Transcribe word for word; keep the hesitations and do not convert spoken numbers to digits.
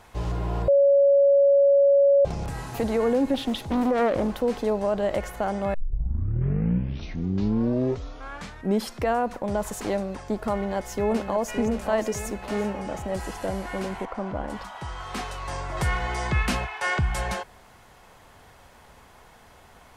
Für die Olympischen Spiele in Tokio wurde extra ein neues nicht gab und das ist eben die Kombination aus diesen drei Disziplinen und das nennt sich dann Olympic Combined.